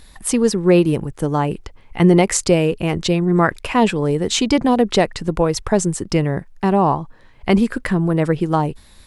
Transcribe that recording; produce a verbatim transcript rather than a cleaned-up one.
Patsy was radiant with delight, and the next day Aunt Jane remarked casually that she did not object to the boy's presence at dinner at all, and he could come whenever he liked.